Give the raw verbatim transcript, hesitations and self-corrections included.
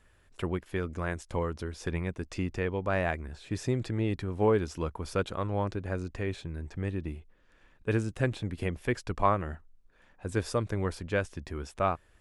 Mister Wickfield glanced towards her, sitting at the tea-table by Agnes. She seemed to me to avoid his look with such unwonted hesitation and timidity that his attention became fixed upon her, as if something were suggested to his thought.